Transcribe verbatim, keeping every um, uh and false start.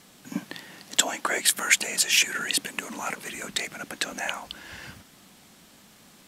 It's only Greg's first day as a shooter. He's been doing a lot of videotaping up until now.